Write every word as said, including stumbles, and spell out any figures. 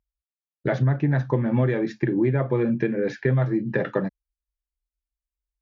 Las máquinas con memoria distribuida pueden tener esquemas de interconexión.